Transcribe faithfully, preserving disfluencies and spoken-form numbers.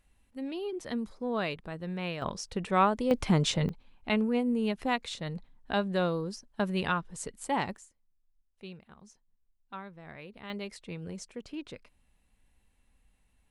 The means employed by the males to draw the attention and win the affection of those of the opposite sex, females, are varied and extremely strategic.